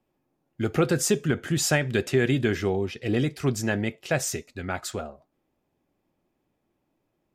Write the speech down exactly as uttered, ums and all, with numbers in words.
Le prototype le plus simple de théorie de jauge est l'électrodynamique classique de Maxwell.